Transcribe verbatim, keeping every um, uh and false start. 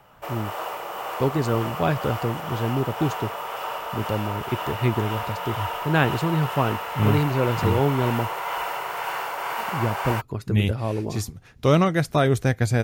Mm. Toki se on vaihtoehto, jos ei muuta pysty, mutta en ole itse henkilökohtaisesti. Ja näin, ja se on ihan fine. Mm. On ihmisiä, joilla se ei ole ongelma. Ja pelatkoon sitä, niin. Mitä haluaa. Siis toi on oikeastaan just ehkä se,